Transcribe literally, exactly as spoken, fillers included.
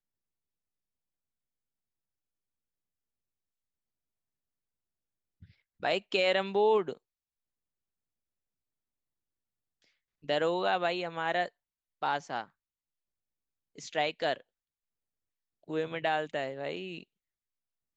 भाई carrom board. दरोगा भाई हमारा पासा। स्ट्राइकर कुएं में डालता है भाई।